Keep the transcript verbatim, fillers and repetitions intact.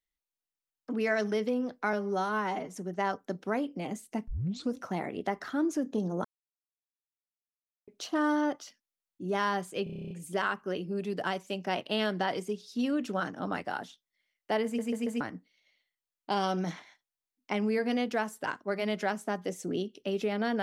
We are living our lives without the brightness that comes with clarity, that comes with being alive. Chat. Yes, exactly. Who do I think I am? That is a huge one. Oh my gosh. That is easy, easy one. Um, and we are going to address that. We're going to address that this week, Adriana. And